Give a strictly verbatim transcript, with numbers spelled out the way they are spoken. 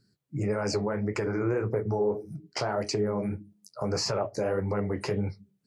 you know, as and when we get a little bit more clarity on on the setup there and when we can